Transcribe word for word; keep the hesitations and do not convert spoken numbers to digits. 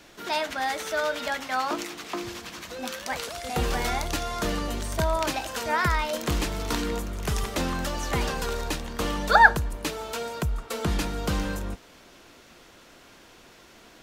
flavor, so we don't know what flavor. Okay, so let's try. Let's try. Woo!